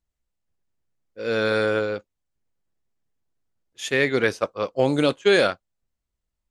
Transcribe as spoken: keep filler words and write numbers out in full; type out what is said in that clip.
Ee, Şeye göre hesapla. on gün atıyor ya.